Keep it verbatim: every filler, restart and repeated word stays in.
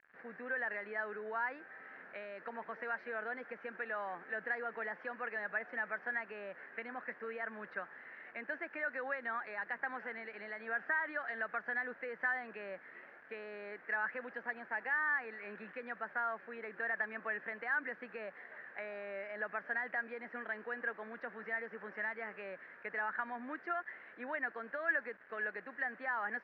futuro, la realidad de Uruguay, eh, como José Valle Ordóñez, que siempre lo, lo traigo a colación porque me parece una persona que tenemos que estudiar mucho. Entonces creo que bueno, eh, acá estamos en el, en el aniversario. En lo personal ustedes saben que, que trabajé muchos años acá, el, el quinquenio pasado fui directora también por el Frente Amplio, así que eh, en lo personal también es un reencuentro con muchos funcionarios y funcionarias que, que trabajamos mucho. Y bueno, con todo lo que, con lo que tú planteabas, ¿no?